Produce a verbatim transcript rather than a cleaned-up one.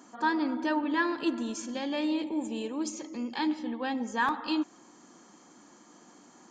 Aṭṭan n tawla i d-yeslalay uvirus n anflwanza influenza.